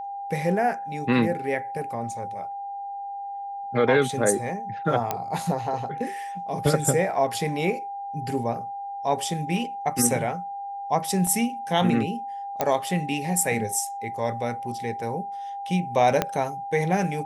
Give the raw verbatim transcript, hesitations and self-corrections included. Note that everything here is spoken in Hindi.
पहला हम्म। न्यूक्लियर रिएक्टर कौन सा था? अरे ऑप्शंस भाई। हैं। हाँ। ऑप्शंस है, option A Dhruva, option B hmm Apsara, option C हम्म कामिनी, और ऑप्शन डी है साइरस। एक और बार पूछ लेता हूँ कि भारत का पहला